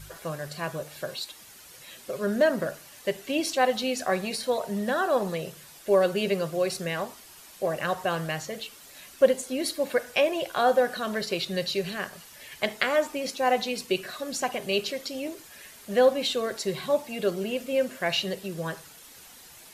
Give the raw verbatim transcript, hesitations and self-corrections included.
phone or tablet first. But remember that these strategies are useful not only for leaving a voicemail or an outbound message, but it's useful for any other conversation that you have. And as these strategies become second nature to you, they'll be sure to help you to leave the impression that you want